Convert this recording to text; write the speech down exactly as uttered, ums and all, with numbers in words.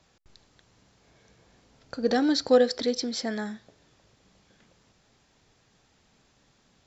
когда мы скоро встретимся на